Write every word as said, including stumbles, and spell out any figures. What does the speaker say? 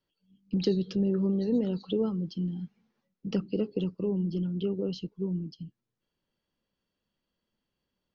Ibyo bituma ibihumyo bimera kuri wa mugina bidakwirakwira kuri uwo mugina mu buryo bworoshye kuri uwo mugina